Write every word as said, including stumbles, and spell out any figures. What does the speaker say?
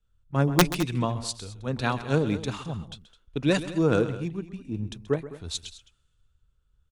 My wicked master went out early to hunt, but left word he would be in to breakfast.